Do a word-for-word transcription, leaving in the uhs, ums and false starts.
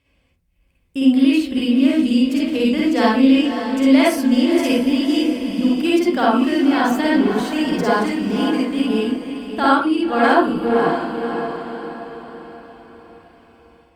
English premiere league च खेढन जाने लेई जिसलै सुनील छेत्री गी यूके च कम्म करने आस्तै लोड़चदी इजाजत नेईं दित्ती गेई तां मिगी बड़ा दुख होआ।